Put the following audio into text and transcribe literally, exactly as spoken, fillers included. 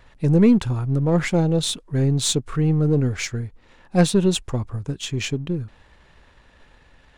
In the meantime the Marchioness reigned supreme in the nursery, as it is proper that she should do.